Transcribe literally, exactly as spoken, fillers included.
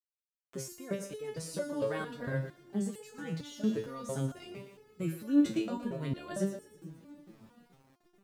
The spirits began to circle around her, as if trying to show the girl something. They flew to the open window as if